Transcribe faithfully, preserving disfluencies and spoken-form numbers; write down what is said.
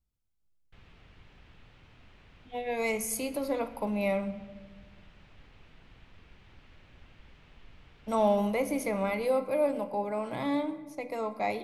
El bebecito se los comieron. No, hombre, sí se mareó, pero él no cobró nada, se quedó caído.